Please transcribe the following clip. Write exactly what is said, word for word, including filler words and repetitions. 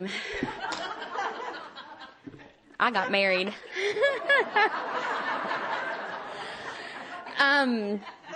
I got married. um...